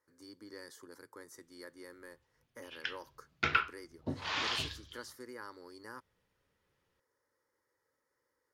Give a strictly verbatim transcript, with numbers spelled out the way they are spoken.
adibile sulle frequenze di A D M R Rock Web Radio. E adesso ci trasferiamo in app